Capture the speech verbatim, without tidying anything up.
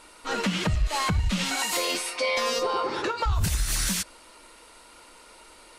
My beats fast and my bass down low. Come on.